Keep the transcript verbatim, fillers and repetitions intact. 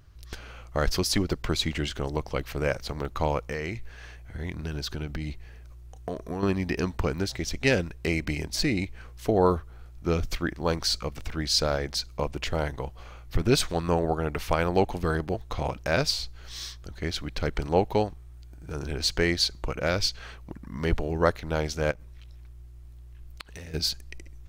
Alright, so let's see what the procedure is going to look like for that. So I'm going to call it A, alright, and then it's going to be, only need to input, in this case again, A, B, and C for the three lengths of the three sides of the triangle. For this one though, we're going to define a local variable, call it S. Okay, so we type in local, then hit a space, put S. Maple will recognize that as